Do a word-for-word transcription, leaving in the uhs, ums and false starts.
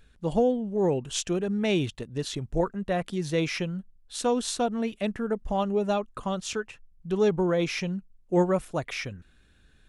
The whole world stood amazed at this important accusation, so suddenly entered upon without concert, deliberation, or reflection.